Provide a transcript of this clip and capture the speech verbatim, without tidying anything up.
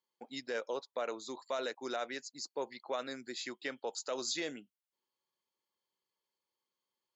idę, odparł zuchwale kulawiec i z powikłanym wysiłkiem powstał z ziemi.